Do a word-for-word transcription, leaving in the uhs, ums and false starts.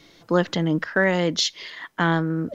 uplift and encourage um,